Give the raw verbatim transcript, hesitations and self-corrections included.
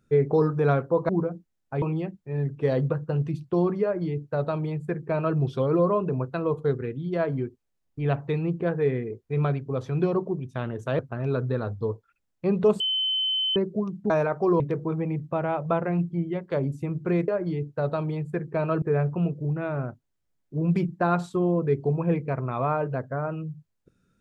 eh, de la época oscura, en el que hay bastante historia y está también cercano al Museo del Oro, donde muestran la orfebrería y, y las técnicas de, de manipulación de oro que utilizaban, esas están en las de las dos. Entonces, de cultura de la colonia, te puedes venir para Barranquilla, que ahí siempre está, y está también cercano, al, te dan como una, un vistazo de cómo es el carnaval de acá.